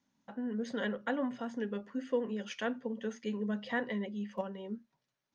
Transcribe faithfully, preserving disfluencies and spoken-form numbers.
Staaten müssen eine allumfassende Überprüfung ihres Standpunktes gegenüber Kernenergie vornehmen.